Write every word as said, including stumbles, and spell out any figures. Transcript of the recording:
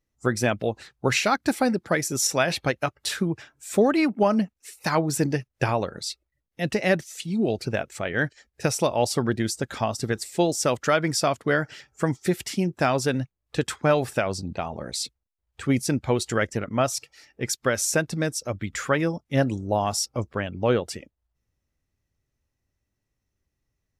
For example, we're shocked to find the prices slashed by up to forty-one thousand dollars. And to add fuel to that fire, Tesla also reduced the cost of its full self-driving software from fifteen thousand dollars to twelve thousand dollars. Tweets and posts directed at Musk express sentiments of betrayal and loss of brand loyalty.